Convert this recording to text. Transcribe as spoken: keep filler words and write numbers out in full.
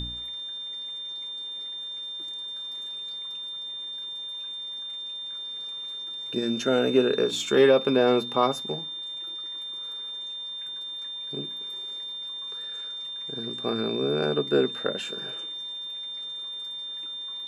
Again, trying to get it as straight up and down as possible. And applying a little bit of pressure.